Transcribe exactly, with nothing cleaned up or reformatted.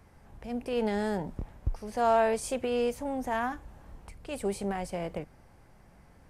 뱀띠는 구설, 시비, 송사 특히 조심하셔야 될